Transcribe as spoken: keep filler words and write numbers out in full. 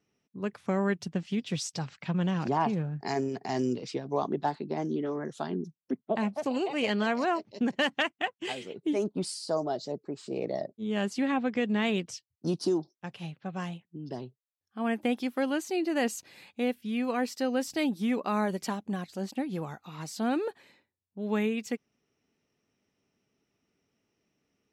look forward to the future stuff coming out. Yeah. Too. And, and if you ever want me back again, you know where to find me. Absolutely. And I will. Thank you so much. I appreciate it. Yes. You have a good night. You too. Okay. Bye-bye. Bye. I want to thank you for listening to this. If you are still listening, you are the top-notch listener. You are awesome. Way to